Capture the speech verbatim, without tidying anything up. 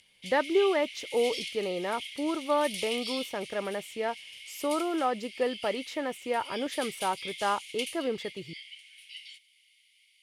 W H ओ इत्यनेन पूर्व dengue संक्रमणस्य सीरोलॉजिकल् परीक्षणस्य अनुशंसा कृता एकविंशतिः